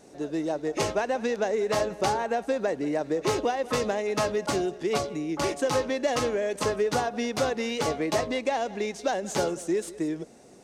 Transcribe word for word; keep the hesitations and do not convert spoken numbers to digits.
Father fi mine and father fi money, wife fi mine and me two picnic. So baby done works, everybody buddy. Every night me got bleach man sound system.